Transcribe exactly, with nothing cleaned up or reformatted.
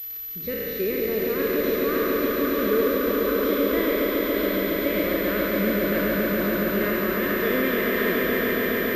जब शेयर बाजार को शांत लोगों का पक्ष लेता है, शेयर बाजार अपनी तरह अपना काम करने लगता है।